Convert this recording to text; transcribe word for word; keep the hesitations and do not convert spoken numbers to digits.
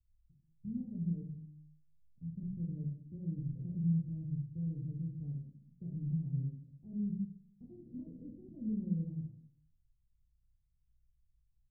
never had, like I said, like skills, but that was my father's skills. I just like getting by. And I think, well, it's just made me more relaxed.